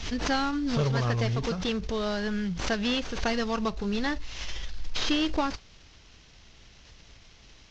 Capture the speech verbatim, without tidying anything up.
Mulțumesc că ți-ai făcut timp să vii, să stai de vorbă cu mine și cu